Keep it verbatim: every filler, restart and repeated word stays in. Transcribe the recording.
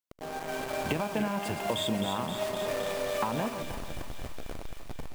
devatenáct set osmnáct Anet